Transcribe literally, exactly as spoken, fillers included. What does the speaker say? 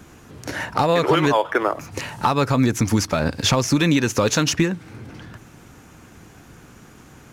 Aber in kommen Ulm wir, auch, genau. Aber kommen wir zum Fußball. Schaust du denn jedes Deutschlandspiel?